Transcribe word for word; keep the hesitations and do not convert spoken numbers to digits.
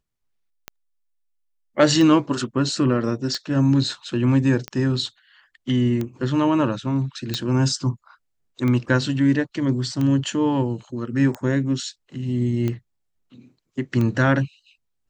Ah, sí, no, por supuesto, la verdad es que ambos soy muy divertidos y es una buena razón, si les soy honesto. En mi caso, yo diría que me gusta mucho jugar videojuegos y, y pintar.